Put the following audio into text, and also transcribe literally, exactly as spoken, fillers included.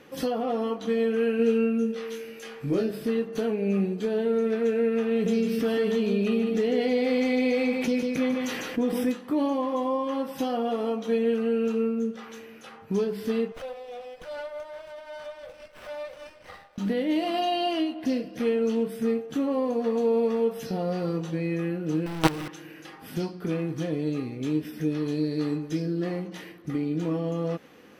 साबिर व सितमगर ही सही देख के उसको साबिर व सितमगर देख के उसको साबिर शुक्र है इस दिल बीमार